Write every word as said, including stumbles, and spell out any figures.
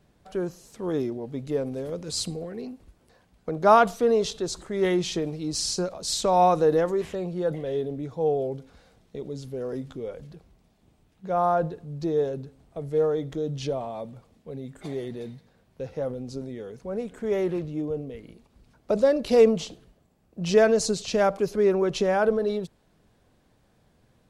Chapter three, we'll begin there this morning. When God finished His creation, He saw that everything He had made, and behold, it was very good. God did a very good job when He created the heavens and the earth, when He created you and me. But then came Genesis chapter three, in which Adam and Eve